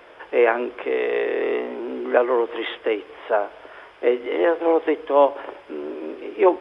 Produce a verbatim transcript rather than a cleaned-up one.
e anche la loro tristezza. E, e allora ho detto, io